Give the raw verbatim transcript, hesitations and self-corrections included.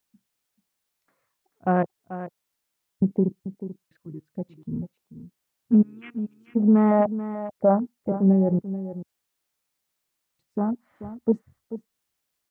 А, а, это происходят скачки. Необъективная, да, это, наверно, наверно, да, пос пос